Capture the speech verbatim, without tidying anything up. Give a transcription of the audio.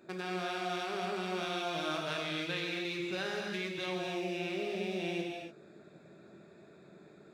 الليل ساجدا